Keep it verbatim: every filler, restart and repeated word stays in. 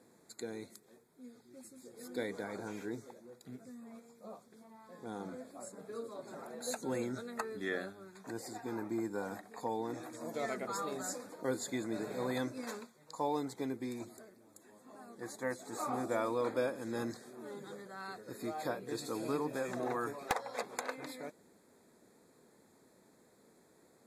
This guy, this guy died hungry. Um, spleen. Yeah. This is going to be the colon. Oh God, I gotta sneeze. Or excuse me, the ileum. Colon's going to be. It starts to smooth out a little bit, and then if you cut just a little bit more.